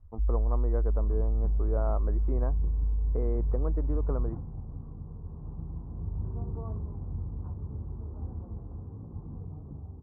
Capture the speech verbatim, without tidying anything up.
pero una amiga que también estudia medicina. Eh, tengo entendido que la medicina...